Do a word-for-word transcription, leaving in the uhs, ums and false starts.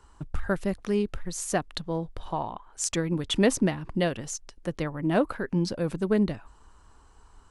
A perfectly perceptible pause, during which Miss Mapp noticed that there were no curtains over the window.